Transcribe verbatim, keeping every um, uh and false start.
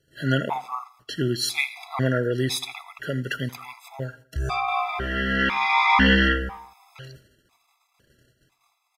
and then over to C. When I released it, it would come between three and four.